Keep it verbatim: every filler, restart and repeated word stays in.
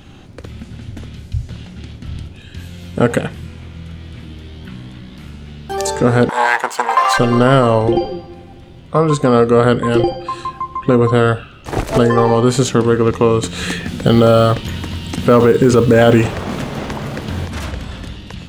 Okay. Let's go ahead and continue. So now, I'm just gonna go ahead and play with her like normal. This is her regular clothes, and uh, Velvet is a baddie.